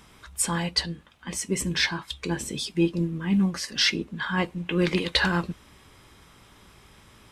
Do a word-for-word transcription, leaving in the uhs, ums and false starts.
Zeiten, als Wissenschaftler sich wegen Meinungsverschiedenheiten duelliert haben.